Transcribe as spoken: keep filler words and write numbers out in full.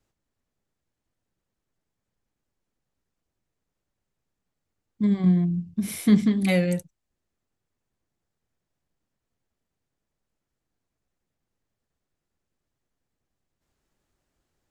Hmm. Evet.